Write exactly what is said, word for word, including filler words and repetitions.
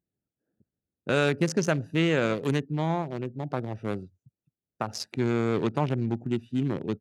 Heu, qu'est-ce que ça me fait? Heu, honnêtement honnêtement pas grand chose. Parce que autant j'aime beaucoup les films, aut